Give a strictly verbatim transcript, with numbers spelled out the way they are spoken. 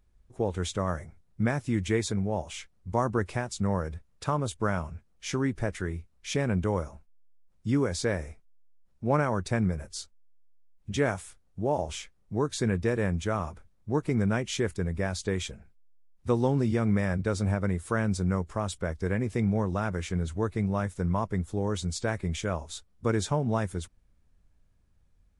Walter starring Matthew Jason Walsh, Barbara Katz-Norrid, Thomas Brown, Cherie Petrie, Shannon Doyle. U S A. one hour ten minutes. Jeff Walsh works in a dead-end job, working the night shift in a gas station. The lonely young man doesn't have any friends and no prospect at anything more lavish in his working life than mopping floors and stacking shelves, but his home life is